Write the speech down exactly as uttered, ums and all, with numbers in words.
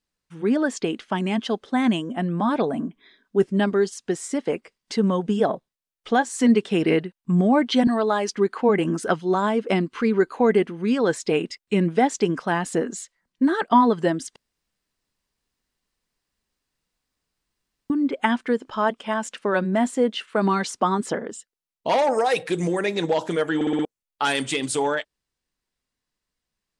real estate financial planning and modeling with numbers specific to Mobile, plus syndicated, more generalized recordings of live and pre-recorded real estate investing classes, not all of them after the podcast for a message from our sponsors. All right, good morning and welcome everyone. I am James Orr.